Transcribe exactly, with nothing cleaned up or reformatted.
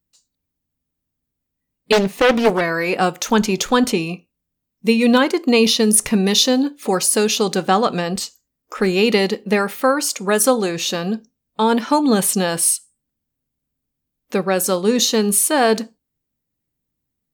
In February of twenty twenty, the United Nations Commission for Social Development created their first resolution on homelessness. The resolution said,